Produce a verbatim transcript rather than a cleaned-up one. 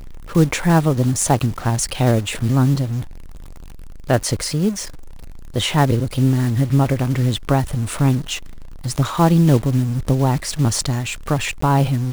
who had travelled in a second-class carriage from London. "That succeeds?" the shabby-looking man had muttered under his breath in French, as the haughty nobleman with the waxed moustache brushed by him